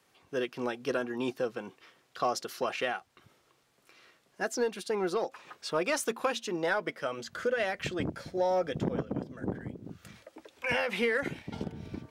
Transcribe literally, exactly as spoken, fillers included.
that it can like get underneath of and cause to flush out. That's an interesting result. So I guess the question now becomes, could I actually clog a toilet with mercury? I have here